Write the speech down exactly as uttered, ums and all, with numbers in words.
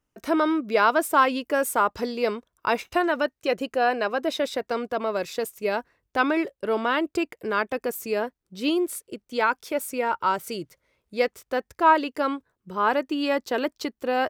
प्रथमं व्यावसायिकसाफल्यं अष्टनवत्यधिक नवदशशतं तमवर्षस्य तमिळ् रोमाण्टिक् नाटकस्य जीन्स् इत्याख्यस्य आसीत्, यत् तत्कालिकं भारतीयचलच्चित्र